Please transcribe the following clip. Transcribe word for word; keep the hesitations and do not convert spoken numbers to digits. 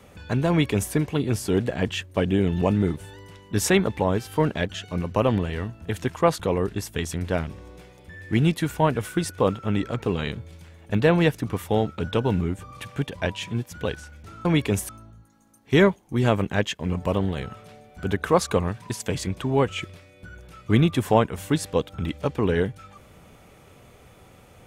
and then we can simply insert the edge by doing one move. The same applies for an edge on the bottom layer if the cross color is facing down. We need to find a free spot on the upper layer, and then we have to perform a double move to put the edge in its place. And we can Here we have an edge on the bottom layer, but the cross color is facing towards you. We need to find a free spot on the upper layer